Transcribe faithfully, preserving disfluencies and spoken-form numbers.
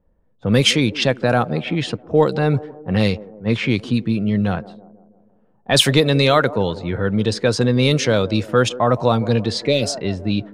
So make sure you check that out. Make sure you support them. And hey, make sure you keep eating your nuts. As for getting in the articles, you heard me discuss it in the intro. The first article I'm going to discuss is the